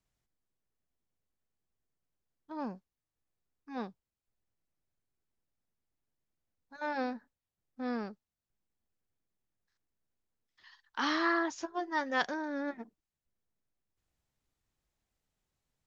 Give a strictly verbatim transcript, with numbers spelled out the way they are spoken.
うん、うん、うん、うん。ああ、そうなんだ。うん、うん。